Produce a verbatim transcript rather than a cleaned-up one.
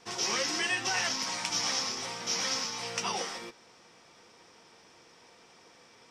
One minute left. Oh.